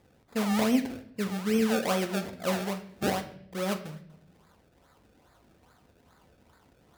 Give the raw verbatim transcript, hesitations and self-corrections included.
Her name is really always over like brother.